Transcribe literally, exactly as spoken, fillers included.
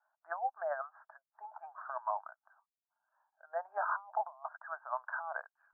the old man stood thinking for a moment, and then he hobbled off to his own cottage.